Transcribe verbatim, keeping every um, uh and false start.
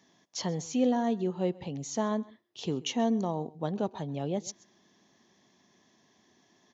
陳師奶要去屏山僑昌路搵個朋友一齊